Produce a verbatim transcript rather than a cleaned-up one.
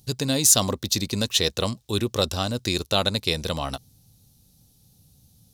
ത്തിനായി സമർപ്പിച്ചിരിക്കുന്ന ക്ഷേത്രം ഒരു പ്രധാന തീർത്ഥാടന കേന്ദ്രമാണ്.